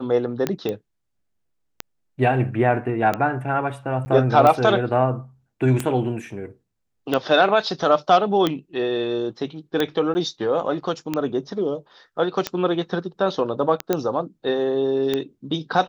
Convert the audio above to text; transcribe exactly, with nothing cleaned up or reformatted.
Mailim dedi ki. Yani bir yerde ya ben Fenerbahçe taraftarının Galatasaray'a göre daha duygusal olduğunu düşünüyorum. Ya Fenerbahçe taraftarı bu oyun e, teknik direktörleri istiyor. Ali Koç bunları getiriyor. Ali Koç bunları getirdikten sonra da baktığın zaman e, bir kat